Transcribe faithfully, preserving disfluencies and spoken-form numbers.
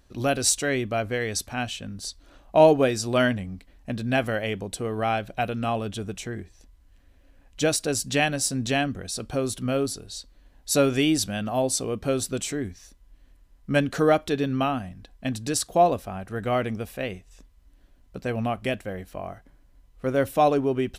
led astray by various passions, always learning and never able to arrive at a knowledge of the truth. Just as Jannes and Jambres opposed Moses, so these men also opposed the truth, men corrupted in mind and disqualified regarding the faith. But they will not get very far, for their folly will be